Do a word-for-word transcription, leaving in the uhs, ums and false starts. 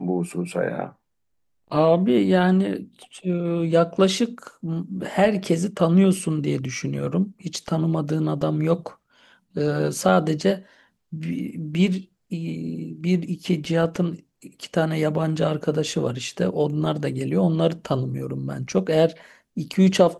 bu hususa ya. Abi yani e, yaklaşık herkesi tanıyorsun diye düşünüyorum. Hiç tanımadığın adam yok. E, sadece bir, bir, bir iki Cihat'ın iki tane yabancı arkadaşı var işte. Onlar da geliyor. Onları tanımıyorum ben çok. Eğer iki üç hafta